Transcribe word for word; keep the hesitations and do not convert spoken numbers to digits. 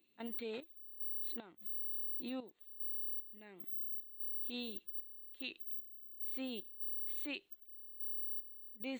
అంటే స్న, యు నం, హి కి, సి సి, దిస్